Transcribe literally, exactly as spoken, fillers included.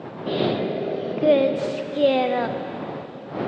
Good Skittle.